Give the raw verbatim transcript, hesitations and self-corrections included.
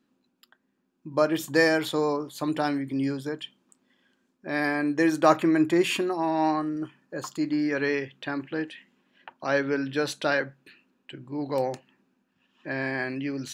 but it's there, so sometime we can use it. And there is documentation on std array template. I will just type to Google and you will